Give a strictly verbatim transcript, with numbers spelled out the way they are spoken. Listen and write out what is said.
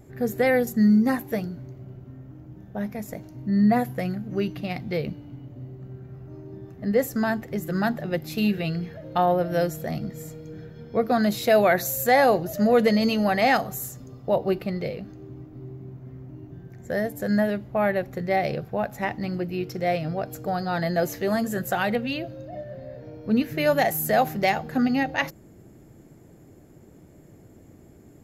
Because there is nothing, like I said, nothing we can't do. And this month is the month of achieving all of those things. We're going to show ourselves more than anyone else what we can do. So that's another part of today, of what's happening with you today and what's going on in those feelings inside of you. When you feel that self-doubt coming up, I